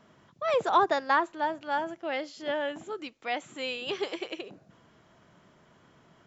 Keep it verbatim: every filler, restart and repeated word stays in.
why is all the last last last question so depressing